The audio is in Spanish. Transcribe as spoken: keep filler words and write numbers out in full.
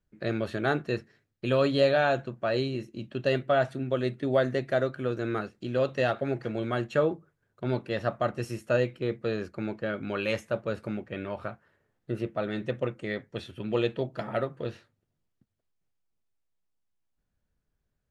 emocionantes, y luego llega a tu país y tú también pagaste un boleto igual de caro que los demás, y luego te da como que muy mal show, como que esa parte sí está de que pues como que molesta, pues como que enoja, principalmente porque pues es un boleto caro, pues.